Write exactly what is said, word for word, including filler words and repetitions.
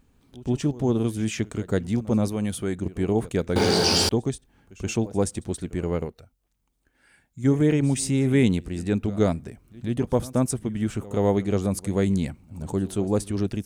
Получил прозвище «Крокодил» по названию своей группировки, а также за жестокость, пришел к власти после переворота. Йовери Мусевени, президент Уганды, лидер повстанцев, победивших в кровавой гражданской войне, находится у власти уже тридцать